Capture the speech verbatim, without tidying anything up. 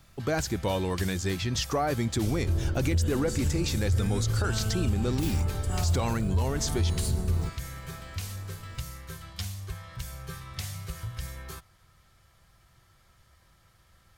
basketball organization striving to win against their reputation as the most cursed team in the league. Starring Lawrence Fishburne.